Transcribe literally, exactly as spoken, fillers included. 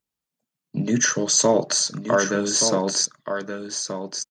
Neutral salts are those salts are those salts